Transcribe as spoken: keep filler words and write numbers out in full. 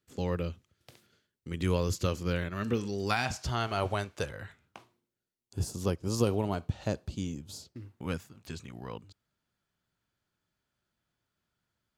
Florida. And we do all this stuff there. And I remember the last time I went there, this is like this is like one of my pet peeves mm. with Disney World.